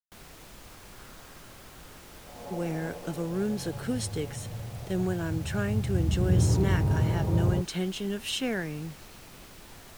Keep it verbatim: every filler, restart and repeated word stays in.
of a room's acoustics than when I'm trying to enjoy a snack I have no intention of sharing.